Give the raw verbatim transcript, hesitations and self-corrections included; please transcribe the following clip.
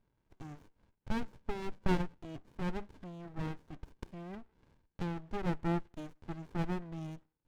six four four eight seven three one six two and date of birth is twenty-seven May